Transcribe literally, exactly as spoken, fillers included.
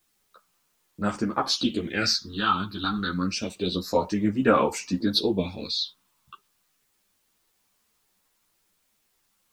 Nach dem Abstieg im ersten Jahr gelang der Mannschaft der sofortige Wiederaufstieg ins Oberhaus.